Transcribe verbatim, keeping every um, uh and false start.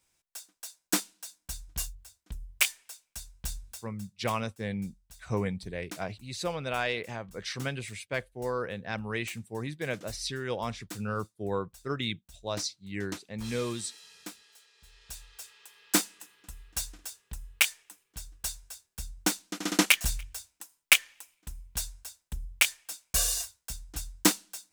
From Jonathan Cohen today. Uh, he's someone that I have a tremendous respect for and admiration for. He's been a, a serial entrepreneur for thirty plus years and knows